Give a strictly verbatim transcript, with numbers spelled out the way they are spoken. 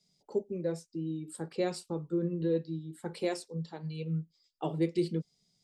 gucken, dass die Verkehrsverbünde, die Verkehrsunternehmen auch wirklich eine